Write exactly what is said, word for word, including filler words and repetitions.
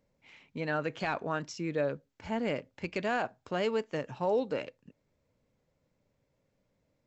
You know, the cat wants you to pet it, pick it up, play with it, hold it.